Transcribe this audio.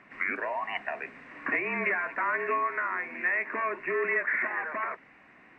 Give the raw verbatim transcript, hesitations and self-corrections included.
Italy. India, Tango nine, Echo, Juliet, Papa.